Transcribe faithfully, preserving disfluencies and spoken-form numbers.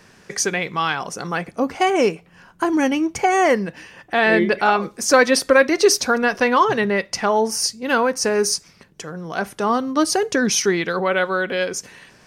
six and eight miles. I'm like, okay, I'm running ten. And um, so I just, but I did just turn that thing on and it tells, you know, it says turn left on La Center Street or whatever it is.